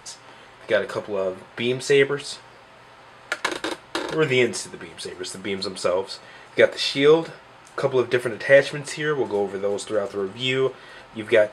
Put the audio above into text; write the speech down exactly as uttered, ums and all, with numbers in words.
Got a couple of beam sabers, or the ends to the beam sabers, the beams themselves. Got the shield, a couple of different attachments here. We'll go over those throughout the review. You've got